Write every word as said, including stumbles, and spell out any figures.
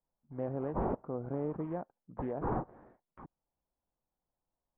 Mercedes Correia Dias